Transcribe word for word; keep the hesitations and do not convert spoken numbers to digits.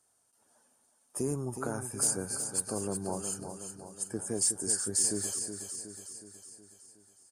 Τι μου κάθισες στο λαιμό σου, στη θέση της χρυσής σου;